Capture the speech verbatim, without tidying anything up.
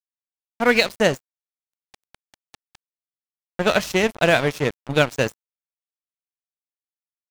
How do I get upstairs? I got a shiv? I don't have a shiv. I'm going upstairs.